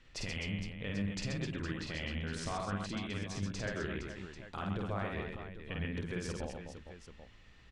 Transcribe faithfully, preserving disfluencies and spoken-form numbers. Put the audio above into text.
taint and intended to retain their sovereignty in its integrity, undivided and indivisible.